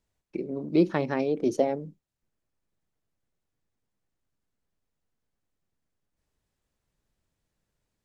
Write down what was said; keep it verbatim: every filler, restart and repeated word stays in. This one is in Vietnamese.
Kiểu biết hay hay thì xem.